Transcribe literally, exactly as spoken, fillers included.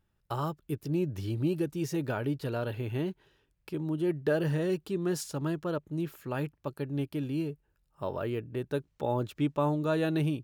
आप इतनी धीमी गति से गाड़ी चला रहे हैं कि मुझे डर है कि मैं समय पर अपनी फ़्लाइट पकड़ने के लिए हवाई अड्डे तक पहुँच भी पाऊँगा या नहीं।